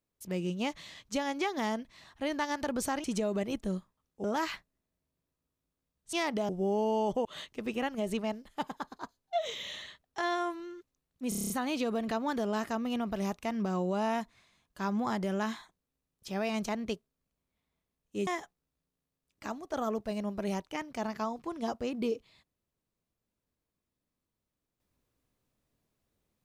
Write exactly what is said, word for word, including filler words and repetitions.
sebagainya. Jangan-jangan rintangan terbesar si jawaban itu lah ini ada. Wow, kepikiran gak sih men? um, Misalnya jawaban kamu adalah kamu ingin memperlihatkan bahwa kamu adalah cewek yang cantik. Ya, kamu terlalu pengen memperlihatkan karena kamu pun gak pede.